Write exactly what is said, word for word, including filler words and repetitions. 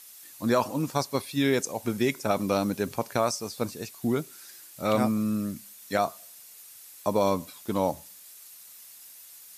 und ja auch unfassbar viel jetzt auch bewegt haben da mit dem Podcast. Das fand ich echt cool. Ähm, ja. ja, aber genau.